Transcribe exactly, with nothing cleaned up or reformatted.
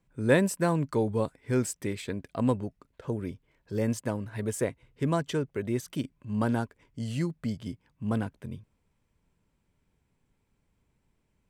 ꯂꯦꯟꯁꯗꯥꯎꯟ ꯀꯧꯕ hill station ꯑꯃꯕꯨꯛ ꯊꯧꯔꯨꯏ꯫ Lansdowne ꯍꯥꯏꯕꯁꯦ ꯍꯤꯃꯥꯆꯜ ꯄ꯭ꯔꯗꯦꯁꯀꯤ ꯃꯅꯥꯛ ꯌꯨ ꯄꯤꯒꯤ ꯃꯅꯥꯛꯇꯅꯤ꯫